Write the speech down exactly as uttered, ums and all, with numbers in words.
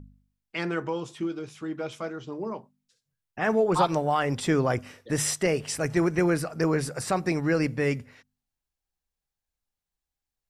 And they're both two of the three best fighters in the world. And what was on the line too, like the stakes, like there, there was there was something really big.